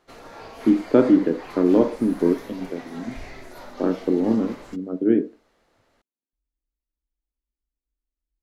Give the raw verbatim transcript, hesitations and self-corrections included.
He studied at Charlottenburg in Berlin, Barcelona and Madrid.